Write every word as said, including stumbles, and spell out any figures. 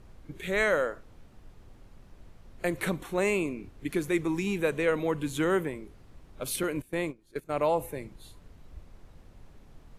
compare and complain because they believe that they are more deserving of certain things, if not all things.